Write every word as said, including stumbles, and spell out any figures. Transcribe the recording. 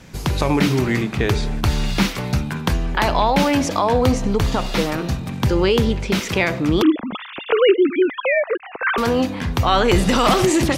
Somebody who really cares. I always, always looked up to him. The way he takes care of me, all his dogs.